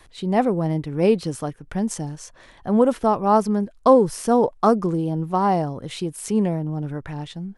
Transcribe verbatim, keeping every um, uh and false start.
She never went into rages like the princess, and would have thought Rosamond oh so ugly and vile if she had seen her in one of her passions.